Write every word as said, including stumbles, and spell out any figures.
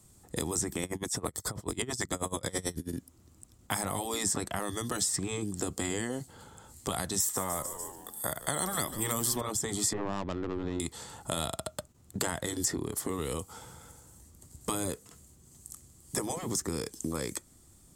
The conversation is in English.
it was a game until like a couple of years ago, and I had always, like, I remember seeing the bear, but I just thought, I, I don't know, you know, it's just one of those things you see around, but I never really uh, got into it for real. But the movie was good. Like,